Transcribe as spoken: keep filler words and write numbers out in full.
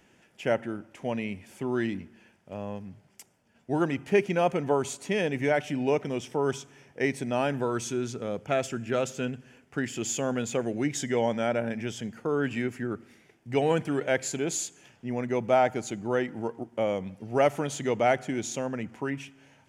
chapter twenty-three. Um, we're going to be picking up in verse ten. If you actually look in those first eight to nine verses, uh, Pastor Justin preached a sermon several weeks ago on that, and I just encourage you, if you're going through Exodus and you want to go back, that's a great re- um, reference to go back to his sermon he preached